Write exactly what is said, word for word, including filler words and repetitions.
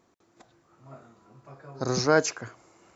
ржачка